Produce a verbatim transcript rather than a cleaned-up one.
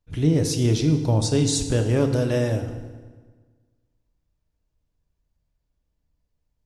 Appelé à siéger au Conseil supérieur de l'air.